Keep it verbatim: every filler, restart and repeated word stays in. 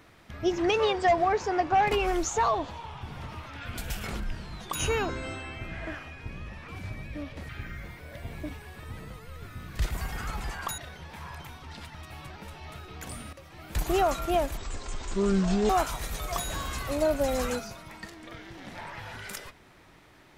These minions are worse than the Guardian himself. Shoot. Heal, heal. Heal up. A little bit of this.